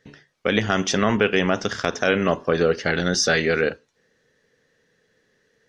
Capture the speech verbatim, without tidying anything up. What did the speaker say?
ولی همچنان به قیمت خطر ناپایدار کردن سیاره